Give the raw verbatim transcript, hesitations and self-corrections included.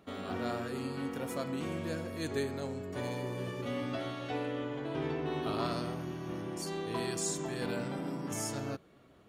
para entre a famiglia e de não ter a esperança.